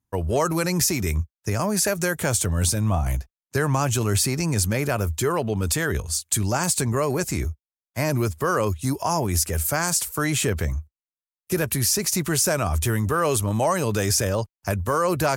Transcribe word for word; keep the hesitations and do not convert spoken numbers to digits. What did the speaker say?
For award-winning seating, they always have their customers in mind. Their modular seating is made out of durable materials to last and grow with you. And with Burrow, you always get fast, free shipping. Get up to sixty percent off during Burrow's Memorial Day sale at burrow dot